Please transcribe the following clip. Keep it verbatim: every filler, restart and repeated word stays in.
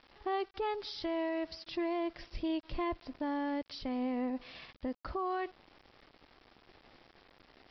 Against sheriff's tricks he kept the chair. The court